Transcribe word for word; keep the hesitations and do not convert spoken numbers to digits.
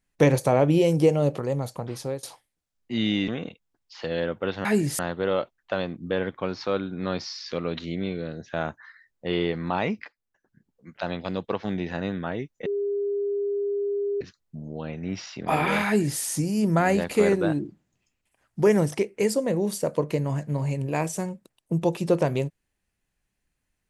pero estaba bien lleno de problemas cuando hizo eso. Y Jimmy, cero personaje, Ay, s- pero también Better Call Saul no es solo Jimmy, weón, o sea, eh, Mike, también cuando profundizan en Mike, es buenísimo, weón. ay, sí, ¿Sí se acuerda? Michael. Bueno, es que eso me gusta porque nos, nos enlazan un poquito también